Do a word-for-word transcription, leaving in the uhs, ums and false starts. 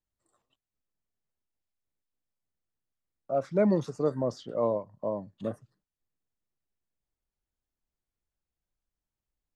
افلام ومسلسلات مصري، اه اه بس.